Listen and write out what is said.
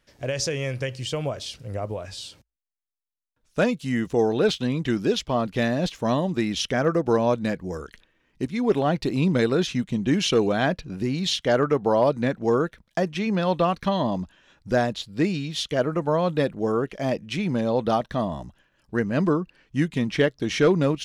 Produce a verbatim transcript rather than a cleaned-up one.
At S A N, thank you so much, and God bless. Thank you for listening to this podcast from the Scattered Abroad Network. If you would like to email us, you can do so at the scattered abroad network at gmail dot com. That's the scattered abroad network at gmail dot com. Remember, you can check the show notes